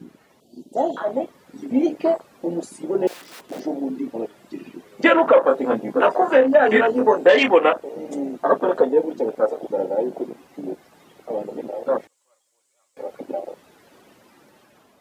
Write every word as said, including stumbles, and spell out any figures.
cyane bike umusibone ejo bundi njye nukafata nka nyigo nakuvenya ndayibona ndayibona ariko rekagiye gutya bitaza kugaragara yuko abantu b'intanga